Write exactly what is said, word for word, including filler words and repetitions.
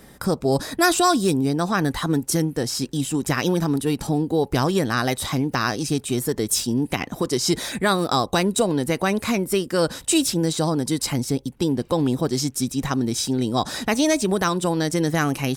刻薄。那说到演员的话呢，他们真的是艺术家，因为他们就会通过表演啦来传达一些角色的情感，或者是让呃观众呢在观看这个剧情的时候呢，就产生一定的共鸣，或者是直击他们的心灵哦。那今天在节目当中呢，真的非常开